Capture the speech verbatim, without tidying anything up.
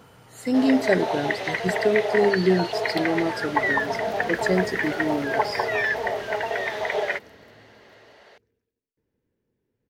Singing telegrams are historically linked to normal telegrams, but tend to be meaningless.